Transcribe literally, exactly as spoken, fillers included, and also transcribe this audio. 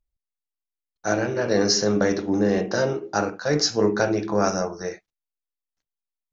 Haranaren zenbait guneetan harkaitz bolkanikoa daude.